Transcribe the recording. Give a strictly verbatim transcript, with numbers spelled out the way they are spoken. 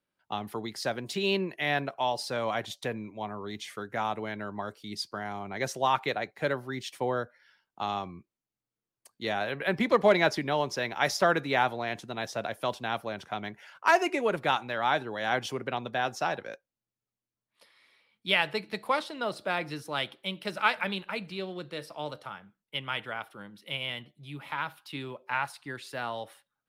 um, for week seventeen. And also, I just didn't want to reach for Godwin or Marquise Brown. I guess Lockett I could have reached for. Um, yeah, and, and people are pointing out to Nolan saying, I started the avalanche, and then I said I felt an avalanche coming. I think it would have gotten there either way. I just would have been on the bad side of it. Yeah, the, the question, though, Spags, is like, and because I, I mean, I deal with this all the time in my draft rooms, and you have to ask yourself,